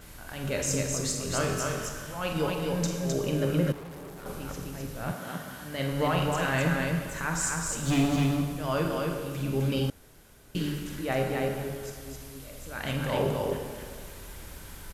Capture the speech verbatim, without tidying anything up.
and get some post-it notes, write your your in the middle of a piece of paper, and then write down tasks you know you will need to be able to get to that end goal.